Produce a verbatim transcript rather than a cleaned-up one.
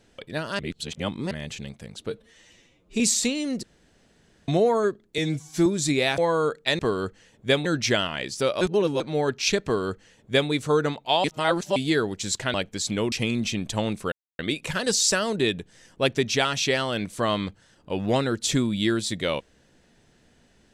You know, I'm mentioning things, but he seemed more enthusiastic, more emperor than energized, a little bit more chipper than we've heard him all year, which is kind of like this no change in tone for him. He kind of sounded like the Josh Allen from uh, one or two years ago.